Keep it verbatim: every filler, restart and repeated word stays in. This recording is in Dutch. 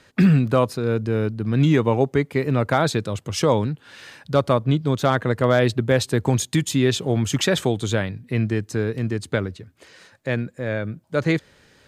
dat uh, de, de manier waarop ik in elkaar zit als persoon, dat dat niet noodzakelijkerwijs de beste constitutie is om succesvol te zijn in dit, uh, in dit spelletje. En uh, dat heeft...